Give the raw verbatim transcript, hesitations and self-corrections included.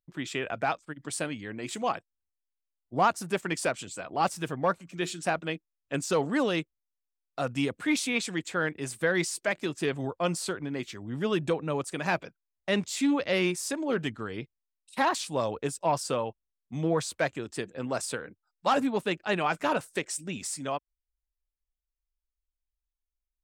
appreciate about three percent a year nationwide. Lots of different exceptions to that, lots of different market conditions happening. And so really, uh, the appreciation return is very speculative or uncertain in nature. We really don't know what's going to happen. And to a similar degree, cash flow is also more speculative and less certain. A lot of people think, I know, I've got a fixed lease. You know,